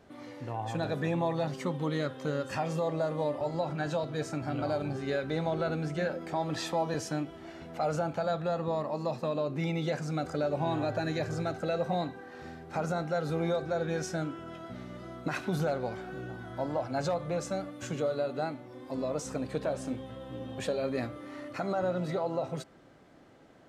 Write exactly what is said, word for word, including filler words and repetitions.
Shunaqa bemorlar ko'p bo'lyapti, qarzdorlar bor. Alloh najot bersin hammalarimizga, bemorlarimizga komil shifo bersin. Farzand talablar bor. Alloh taolo diniga xizmat qiladigan, vataniga xizmat qiladigan farzandlar, zurriyotlar bersin. Mahfuzlar bor. Alloh najot bersin, shu joylardan Alloh rizqini ko'tarsin. O'shalarni ham hammalarimizga Alloh